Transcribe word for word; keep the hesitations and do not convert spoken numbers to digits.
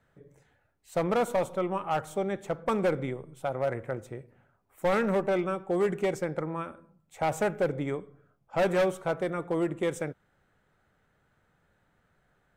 સમરસ હોસ્ટેલમાં આઠસો ને છપ્પન દર્દીઓ સારવાર હેઠળ છે. ફર્ન હોટેલના કોવિડ કેર સેન્ટરમાં છાસઠ દર્દીઓ, હજ હાઉસ ખાતેના કોવિડ કેર સેન્ટર